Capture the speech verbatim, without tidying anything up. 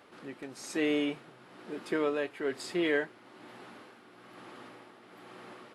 You can see the two electrodes here.